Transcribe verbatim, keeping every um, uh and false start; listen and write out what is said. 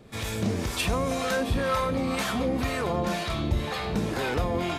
Ciągle się o nich mówiło.